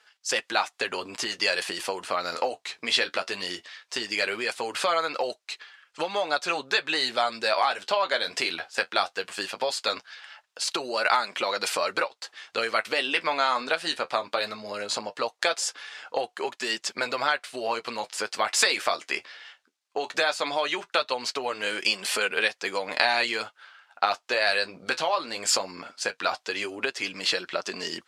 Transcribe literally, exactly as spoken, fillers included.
Sepp Blatter då, den tidigare FIFA-ordföranden, och Michel Platini, tidigare UEFA-ordföranden, och vad många trodde blivande och arvtagaren till Sepp Blatter på FIFA-posten, står anklagade för brott. Det har ju varit väldigt många andra FIFA-pampar genom åren som har plockats och åkt dit, men de här två har ju på något sätt varit safe alltid. Och det som har gjort att de står nu inför rättegång är ju att det är en betalning som Sepp Blatter gjorde till Michel Platini